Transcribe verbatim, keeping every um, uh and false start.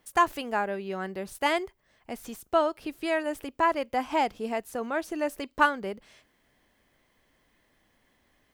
stuffing out of you, understand?" As he spoke, he fearlessly patted the head he had so mercilessly pounded,